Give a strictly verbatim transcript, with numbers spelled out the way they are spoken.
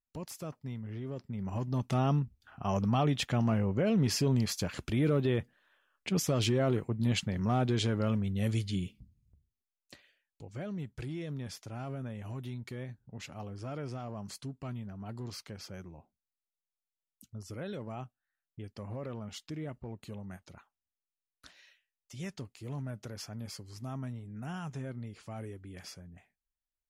podstatným životným hodnotám a od malička majú veľmi silný vzťah k prírode, čo sa žiaľ u dnešnej mládeže veľmi nevidí. Po veľmi príjemne strávenej hodinke už ale zarezávam v stúpaní na Magurské sedlo. Z Reľova je to hore len štyri a pol kilometra. Tieto kilometre sa nesú v znamení nádherných farieb jesene.